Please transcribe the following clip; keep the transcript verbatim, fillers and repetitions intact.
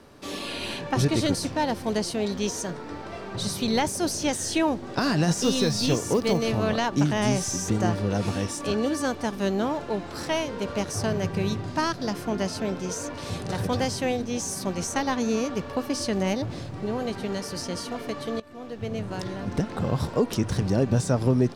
Parce je que t'écoute. Je ne suis pas la Fondation Ildis. Je suis l'association. Ah, l'association Ildis Bénévolat Brest. Bénévolat Brest. Et nous intervenons auprès des personnes accueillies par la Fondation Ildis. La Très Fondation bien. Ildis sont des salariés, des professionnels. Nous, on est une association faite uniquement de bénévoles. D'accord, ok, très bien. Et ben, ça remet